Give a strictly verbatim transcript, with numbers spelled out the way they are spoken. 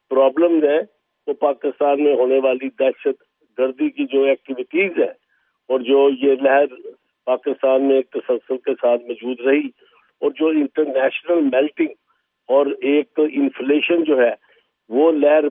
problem है वो पाकिस्तान में होने वाली दहशत गर्दी की जो एक्टिविटीज है और जो ये लहर पाकिस्तान में एक तसलसल के साथ मौजूद रही और जो इंटरनेशनल मेल्टिंग और एक इन्फ्लेशन जो है वो लहर